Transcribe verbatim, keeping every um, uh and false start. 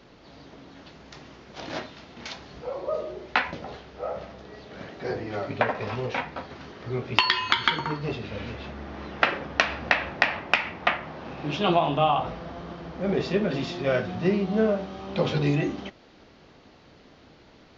pięć, osiem, drugi, dziesięć, مش نفهم ده ما ماشي ماشي شاد بدينا توصل ديري